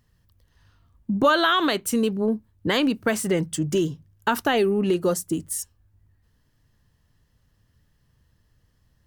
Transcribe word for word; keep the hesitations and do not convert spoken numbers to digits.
Bola Ahmed Tinubu na be president today after he rule Lagos State.